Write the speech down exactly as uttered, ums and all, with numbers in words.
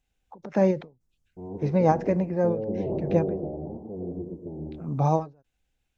को पता है ये तो, इसमें याद करने की जरूरत, क्योंकि यहाँ पे बहुत